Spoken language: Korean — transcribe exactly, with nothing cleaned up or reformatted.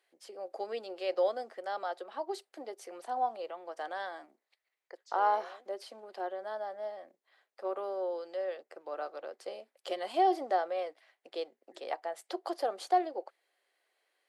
지금 고민인 게 너는 그나마 좀 하고 싶은데 지금 상황이 이런 거잖아. 그치. 아, 내 친구 다른 하나는 결혼을 그 뭐라 그러지? 걔는 헤어진 다음에 이게 이게 약간 스토커처럼 시달리고